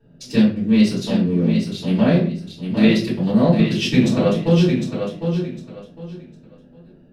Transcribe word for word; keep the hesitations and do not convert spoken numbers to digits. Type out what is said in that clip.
в месяц он снимает двести коммуналки, четыреста расходов, четыреста расходов.